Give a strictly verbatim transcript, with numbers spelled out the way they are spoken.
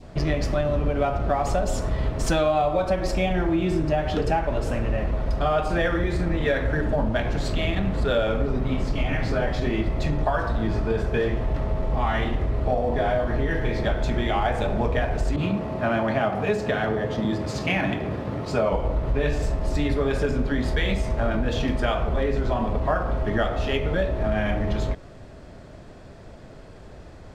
He's going to explain a little bit about the process. So uh, what type of scanner are we using to actually tackle this thing today? Uh, today we're using the uh, Creaform Metroscan. It's a really neat scanner. So actually two parts. It uses this big eyeball guy over here. It's basically got two big eyes that look at the scene. And then we have this guy we actually use to scan it. So this sees where this is in three D space, and then this shoots out the lasers onto the part to figure out the shape of it, and then we just